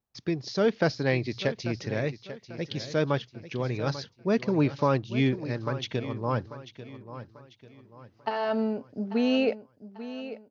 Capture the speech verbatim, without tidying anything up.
It's been so fascinating to chat to you today. Thank you so much for joining us. Where can we find you and Munchkin online? Um, we we.